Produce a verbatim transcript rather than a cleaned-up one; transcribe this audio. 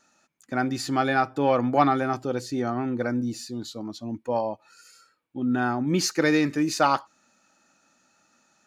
grandissimo allenatore, un buon allenatore sì, ma non grandissimo, insomma, sono un po' un, un miscredente di Sacco.